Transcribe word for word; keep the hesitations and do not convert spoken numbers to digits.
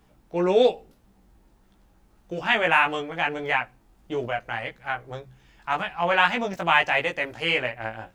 กูรู้กูให้เวลามึงเหมือนกันมึงอยากอยู่แบบไหนอ่ะมึงเอาเอาเวลาให้มึงสบายใจได้เต็มที่เลยอ่ะ